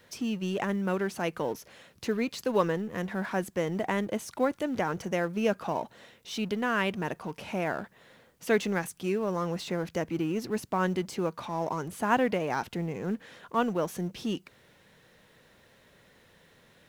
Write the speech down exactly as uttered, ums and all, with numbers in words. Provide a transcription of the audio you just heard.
T V and motorcycles to reach the woman and her husband and escort them down to their vehicle. She denied medical care. Search and rescue, along with sheriff deputies, responded to a call on Saturday afternoon on Wilson Peak.